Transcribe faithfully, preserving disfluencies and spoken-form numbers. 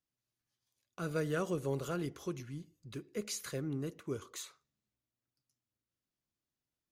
Avaya revendra les produits de Extreme Networks.